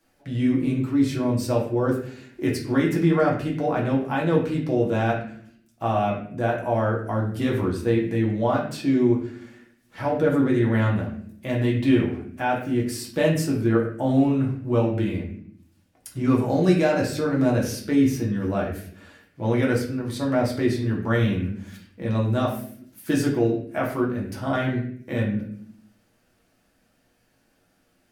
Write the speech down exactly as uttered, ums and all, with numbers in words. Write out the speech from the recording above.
you increase your own self-worth. It's great to be around people. I know I know people that uh, that are are givers. They they want to help everybody around them, and they do at the expense of their own well-being. You have only got a certain amount of space in your life. You've only got a certain amount of space in your brain and enough physical effort and time and